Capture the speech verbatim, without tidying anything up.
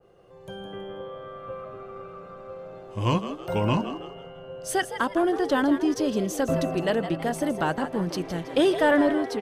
हाँ कौन सर आपण तो जानती जे हिंसा गोटे पिलार विकास रे बाधा पहुंची था एही कारणरू